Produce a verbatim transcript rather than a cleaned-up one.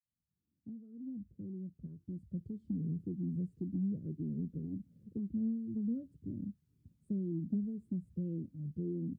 We've already had plenty of practice petitioning for Jesus to be our daily bread and praying the Lord's Prayer, saying, "Give us this day our daily